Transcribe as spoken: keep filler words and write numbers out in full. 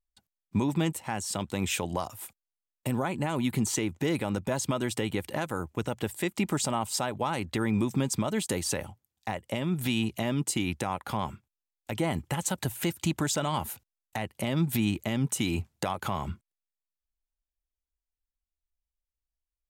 Movement has something she'll love. And right now, you can save big on the best Mother's Day gift ever with up to fifty percent off site-wide during Movement's Mother's Day sale at M V M T dot com. Again, that's up to fifty percent off at M V M T dot com.